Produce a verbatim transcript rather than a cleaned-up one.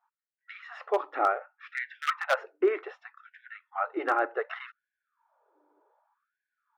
Dieses Portal stellt heute das älteste Kulturdenkmal innerhalb der Krefeld.